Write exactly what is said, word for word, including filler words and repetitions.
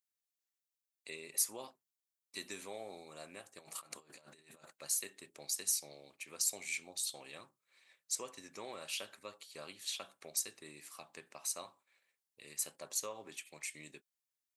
Et soit t'es devant la mer, t'es en train de regarder les vagues passer, tes pensées sont, tu vois, sans jugement, sans rien. Soit t'es dedans et à chaque vague qui arrive, chaque pensée, t'es frappé par ça et ça t'absorbe et tu continues de...